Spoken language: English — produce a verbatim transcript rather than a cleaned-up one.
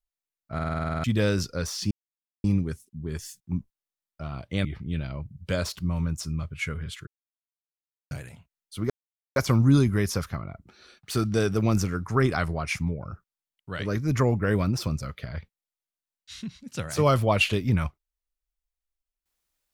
Uh, she does a scene with with uh, and you know best moments in Muppet Show history. Exciting. So we got, got some really great stuff coming up. So the the ones that are great, I've watched more. Right. Like the Joel Grey one, this one's okay. It's all right. So I've watched it, you know.